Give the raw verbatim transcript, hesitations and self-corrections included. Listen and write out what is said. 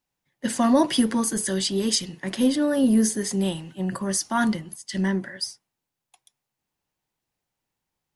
The Formal Pupils Association occasionally use this name in correspondence to members.